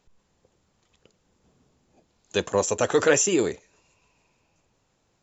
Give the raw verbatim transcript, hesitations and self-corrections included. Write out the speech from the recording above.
ты просто такой красивый